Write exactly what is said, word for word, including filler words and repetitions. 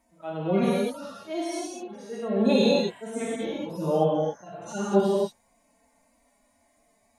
あの、森に発展しようとしてるのに、私が結構その、参考